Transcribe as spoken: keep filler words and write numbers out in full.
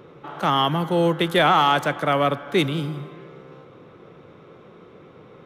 കാമകോട്ടിക്കാ ചക്രവർത്തിനി.